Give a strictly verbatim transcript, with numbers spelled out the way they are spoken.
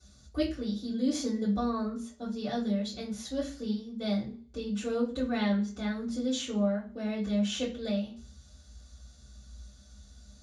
Quickly he loosened the bonds of the others, and swiftly then they drove the rams down to the shore where their ship lay.